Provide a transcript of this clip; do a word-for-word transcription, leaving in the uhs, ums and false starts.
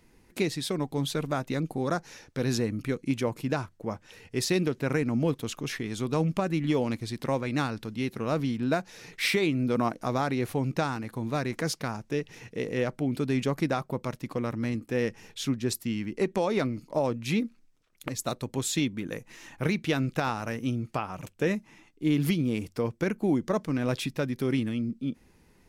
che si sono conservati ancora, per esempio, i giochi d'acqua. Essendo il terreno molto scosceso, da un padiglione che si trova in alto dietro la villa scendono a varie fontane con varie cascate e, e appunto dei giochi d'acqua particolarmente suggestivi. E poi an- oggi è stato possibile ripiantare in parte il vigneto, per cui proprio nella città di Torino in, in